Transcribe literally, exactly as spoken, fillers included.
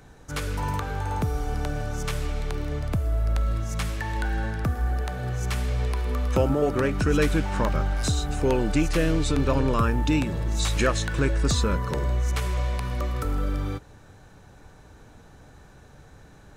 For more great related products, full details and online deals, just click the circle.